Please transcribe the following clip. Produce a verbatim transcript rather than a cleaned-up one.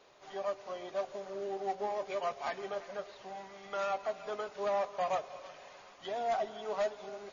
وإذا القبور بعثرت علمت نفس ما قدمت وأخرت. يا أيها الإنسان